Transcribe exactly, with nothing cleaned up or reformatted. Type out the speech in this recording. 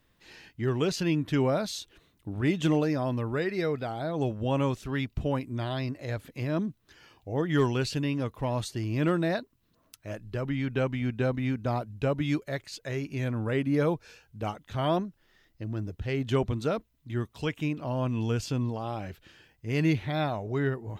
You're listening to us regionally on the radio dial of one oh three point nine F M, or you're listening across the internet at w w w dot w x a n radio dot com. And when the page opens up, you're clicking on Listen Live. Anyhow, we're